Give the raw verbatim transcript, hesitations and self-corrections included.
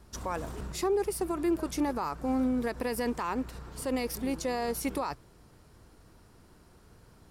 școală. Și am dorit să vorbim cu cineva, cu un reprezentant, să ne explice situația.